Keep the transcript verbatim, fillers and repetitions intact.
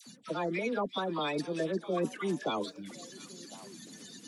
But I made up my mind to let it go at three thousand.